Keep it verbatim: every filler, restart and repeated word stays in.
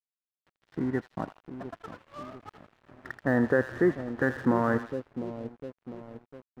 feed upon, feed upon, feed upon. And that's it, that's my, that's my, that's my, that's my.